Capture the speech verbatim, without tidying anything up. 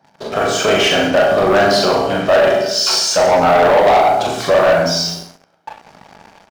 persuasion that Lorenzo invited Savonarola to Florence.